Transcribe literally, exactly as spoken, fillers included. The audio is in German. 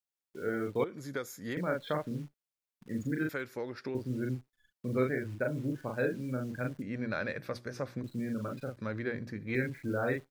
äh, sollten sie das jemals schaffen, ins Mittelfeld vorgestoßen sind und sollte er sich dann gut verhalten, dann kann sie ihn in eine etwas besser funktionierende Mannschaft mal wieder integrieren. Vielleicht